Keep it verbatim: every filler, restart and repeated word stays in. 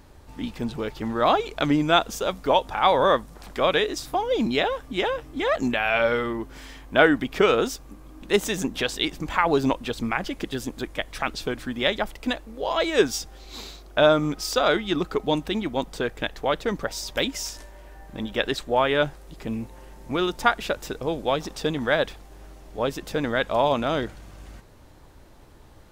Beacon's working right. I mean, that's... I've got power. I've got it. It's fine. Yeah? Yeah? Yeah? No. No, because... This isn't just... Its power's not just magic. It doesn't get transferred through the air. You have to connect wires. Um, so, you look at one thing you want to connect wire to and press space. Then you get this wire. You can... We'll attach that to... Oh, why is it turning red? Why is it turning red? Oh, no.